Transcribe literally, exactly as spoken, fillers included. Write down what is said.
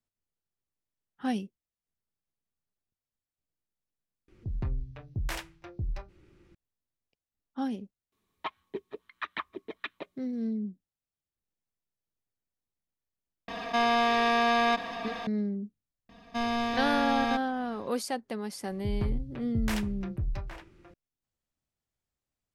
はい。はい。うんうん。うん。ああ、おっしゃってましたね。うん。